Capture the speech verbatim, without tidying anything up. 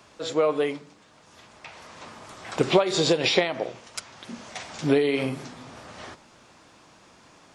Well, the the place is in a shamble. The